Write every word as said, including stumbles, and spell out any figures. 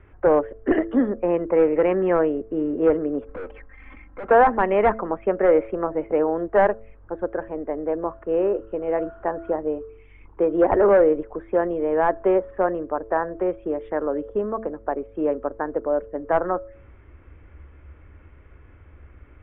entre el gremio y, y, y el ministerio. De todas maneras, como siempre decimos desde UNTER, nosotros entendemos que generar instancias de, de diálogo, de discusión y debate son importantes, y ayer lo dijimos, que nos parecía importante poder sentarnos